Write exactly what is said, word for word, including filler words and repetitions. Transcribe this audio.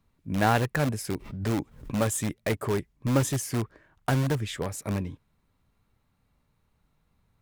ꯅꯥꯔꯀꯥꯟꯗꯁꯨ ꯗꯨ ꯃꯁꯤ ꯑꯩꯈꯣꯏ ꯃꯁꯤꯁꯨ ꯑꯟꯙꯕꯤꯁ꯭ꯋꯥꯁ ꯑꯃꯅꯤ꯫